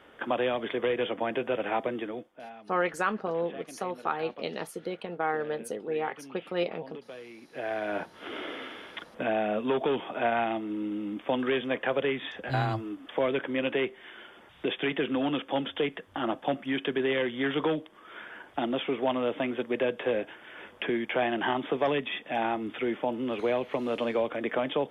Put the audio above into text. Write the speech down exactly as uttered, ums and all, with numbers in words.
committee obviously very disappointed that it happened, you know. Um, For example, with sulfide in acidic environments, uh, it reacts quickly and... Com- by, uh, uh, local um, fundraising activities um, mm. for the community. The street is known as Pump Street, and a pump used to be there years ago. And this was one of the things that we did to to try and enhance the village um, through funding as well from the Donegal County Council.